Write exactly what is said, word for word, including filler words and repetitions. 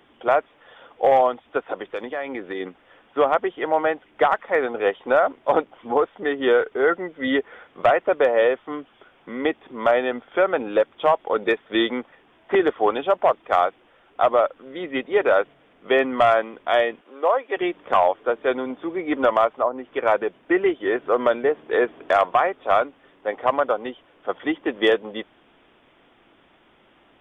Platz und das habe ich dann nicht eingesehen. So habe ich im Moment gar keinen Rechner und muss mir hier irgendwie weiter behelfen mit meinem Firmenlaptop und deswegen telefonischer Podcast. Aber wie seht ihr das, wenn man ein Neugerät kauft, das ja nun zugegebenermaßen auch nicht gerade billig ist und man lässt es erweitern, dann kann man doch nicht verpflichtet werden, die